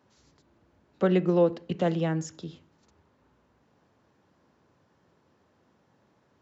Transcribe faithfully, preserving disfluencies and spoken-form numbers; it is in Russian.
полиглот итальянский